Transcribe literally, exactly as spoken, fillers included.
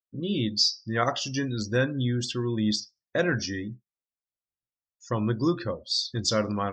needs, the oxygen is then used to release energy from the glucose inside of the mitochondria.